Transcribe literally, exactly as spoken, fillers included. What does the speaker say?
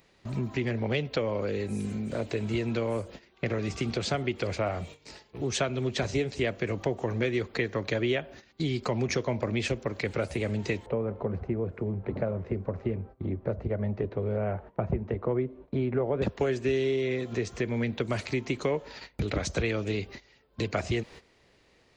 En un primer momento, en, atendiendo en los distintos ámbitos, a, usando mucha ciencia pero pocos medios, que es lo que había, y con mucho compromiso, porque prácticamente todo el colectivo estuvo implicado al cien por ciento y prácticamente todo era paciente COVID. Y luego, después de, de este momento más crítico, el rastreo de, de pacientes.